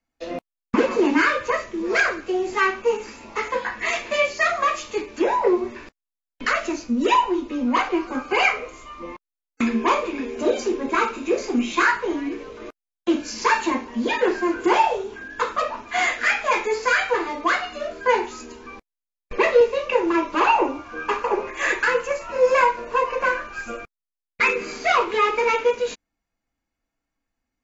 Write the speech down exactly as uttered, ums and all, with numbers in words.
Vicky and I just love days like this. There's so much to do. I just knew we'd be wonderful friends. I wonder if Daisy would like to do some shopping. It's such a beautiful day. I can't decide what I want to do first. What do you think of my bow? Oh, I just love polka dots. I'm so glad that I get to